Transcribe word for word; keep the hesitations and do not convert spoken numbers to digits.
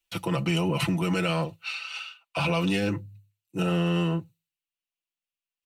jako nabijou a fungujeme dál. A hlavně uh,